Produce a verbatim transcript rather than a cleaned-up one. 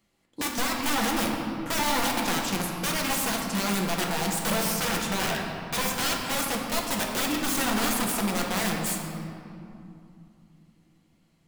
You can't know women. Poor life adoptions, whether they're self-tailing and better bags, but it's so much better. There's that plus the fifty to eighty percent less of similar burns.